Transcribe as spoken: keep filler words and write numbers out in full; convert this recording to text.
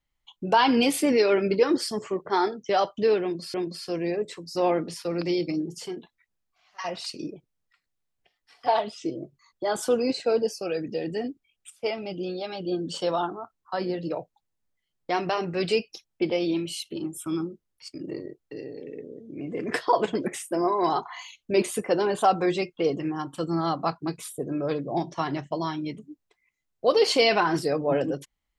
Ben ne seviyorum biliyor musun Furkan? Cevaplıyorum bu, soru- bu soruyu. Çok zor bir soru değil benim için. Her şeyi. Her şeyi. Ya soruyu şöyle sorabilirdin. Sevmediğin, yemediğin bir şey var mı? Hayır, yok. Yani ben böcek bile yemiş bir insanım. Şimdi e, midemi kaldırmak istemem ama Meksika'da mesela böcek de yedim. Yani tadına bakmak istedim. Böyle bir on tane falan yedim. O da şeye benziyor bu arada.